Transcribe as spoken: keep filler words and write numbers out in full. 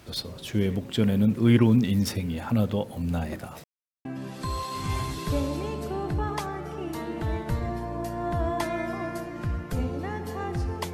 주의 목전에는 의로운 인생이 하나도 없나이다.